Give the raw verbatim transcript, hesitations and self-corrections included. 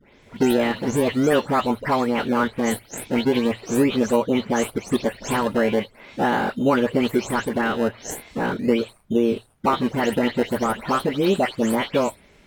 We, uh, we have no problem calling out nonsense and giving us reasonable insights to keep us calibrated. Uh, one of the things we talked about was um, the, the oftentimes benefits of autophagy. That's the natural